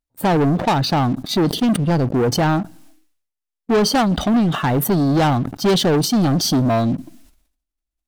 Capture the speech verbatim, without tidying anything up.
在文化上是天主教的国家。我像同龄孩子一样接受信仰启蒙。